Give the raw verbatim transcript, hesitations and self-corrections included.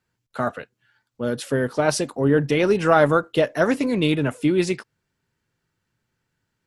carpet. Whether it's for your classic or your daily driver, get everything you need in a few easy